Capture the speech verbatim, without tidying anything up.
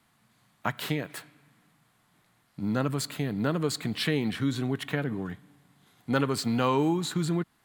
I can't. None of us can. None of us can change who's in which category. None of us knows who's in which